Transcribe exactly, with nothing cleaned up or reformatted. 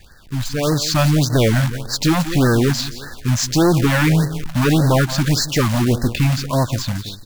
Rousseau's son was there, still furious, and still bearing bloody marks of his struggle with the king's officers.